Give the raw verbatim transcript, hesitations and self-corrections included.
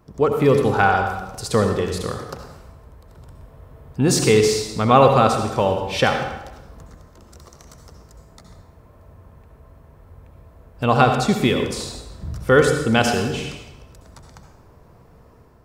what fields we'll have to store in the data store. In this case, my model class will be called shall. And I'll have two fields. First, the message,